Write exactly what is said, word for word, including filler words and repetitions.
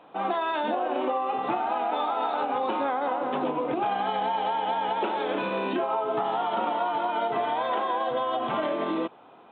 One more time, one more time. Declare your love and I praise you.